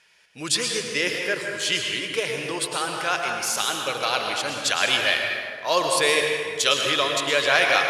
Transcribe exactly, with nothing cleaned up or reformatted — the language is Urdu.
مجھے یہ دیکھ کر خوشی ہوئی کہ ہندوستان کا انسان بردار مشن جاری ہے اور اسے جلد ہی لانچ کیا جائے گا۔